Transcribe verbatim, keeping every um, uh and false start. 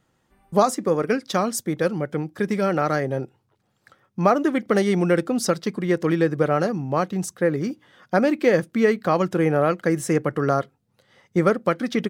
வாசிப்பவர்கள் Charles Peter மற்றும் கிருத்திகா நாராயணன். மருந்து விற்பனையை முன்னெடுக்கும் சர்ச்சைக்குரிய தொழிலதிபரான மார்டின் ஸ்க்ரெலி அமெரிக்க எஃப் பி ஐ காவல்துறையினரால் கைது செய்யப்பட்டுள்ளார். இவர் பற்றுச்சீட்டு